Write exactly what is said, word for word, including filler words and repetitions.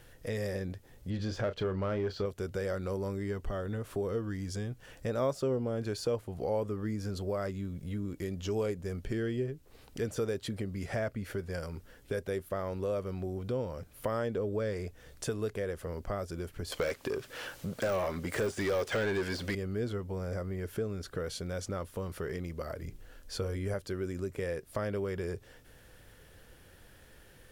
And you just have to remind yourself that they are no longer your partner for a reason. And also remind yourself of all the reasons why you, you enjoyed them, period. And so that you can be happy for them that they found love and moved on. Find a way to look at it from a positive perspective. Um, because the alternative is being miserable and having your feelings crushed. And that's not fun for anybody. So you have to really look at, find a way to